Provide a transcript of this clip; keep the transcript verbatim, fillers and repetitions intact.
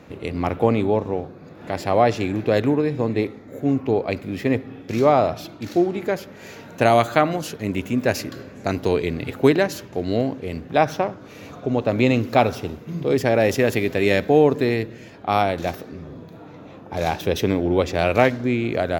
en Marconi, Borro, Casaballe y Gruta de Lourdes, donde junto a instituciones privadas y públicas trabajamos en distintas, tanto en escuelas como en plaza, como también en cárcel. Entonces agradecer a la Secretaría de Deportes, a la, a la Asociación Uruguaya de Rugby, a la